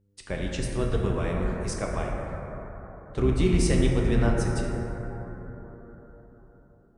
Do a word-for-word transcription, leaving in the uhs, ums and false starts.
количество добываемых ископаемых. Трудились они по двенадцати.